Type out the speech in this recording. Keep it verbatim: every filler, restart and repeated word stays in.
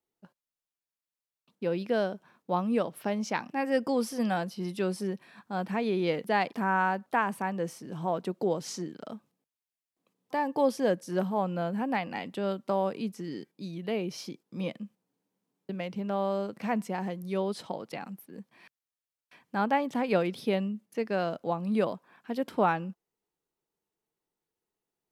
有一个网友分享，那这个故事呢，其实就是呃，他爷爷在他大三的时候就过世了，但过世了之后呢，他奶奶就都一直以泪洗面，每天都看起来很忧愁这样子。然后但是他有一天，这个网友他就突然